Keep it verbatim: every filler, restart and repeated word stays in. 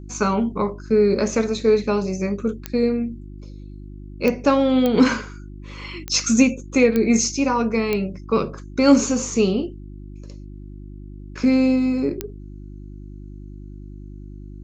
são ou que a certas coisas que elas dizem, porque é tão esquisito ter, existir alguém que, co- que pensa assim que